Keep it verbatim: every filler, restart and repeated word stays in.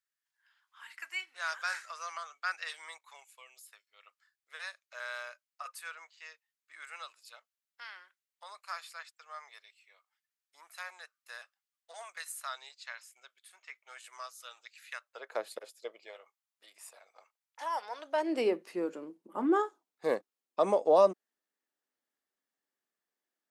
Harika değil mi Ya ya? ben o zaman ben evimin konforunu seviyorum ve eee, atıyorum ki bir ürün alacağım. Hıı. Onu karşılaştırmam gerekiyor. İnternette on beş saniye içerisinde bütün teknoloji mağazalarındaki fiyatları karşılaştırabiliyorum bilgisayardan. Tamam, onu ben de yapıyorum ama Hı. Ama o an